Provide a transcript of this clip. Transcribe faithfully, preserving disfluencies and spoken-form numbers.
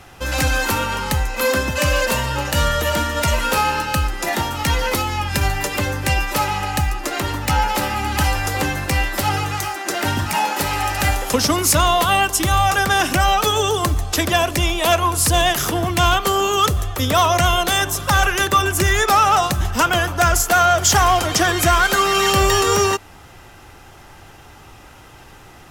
خوشون ساعت یار مهربون که گردی عروس خونمون، بیارنت هر گل زیبا همه دستم شام چل زنون.